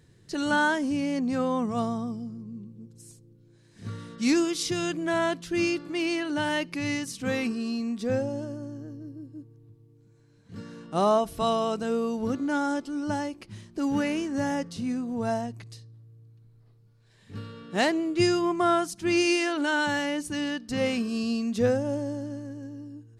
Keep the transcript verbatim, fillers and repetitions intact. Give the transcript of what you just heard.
to lie in your arms. You should not treat me like a stranger. Our Father would not like the way that you act. And you must realize the danger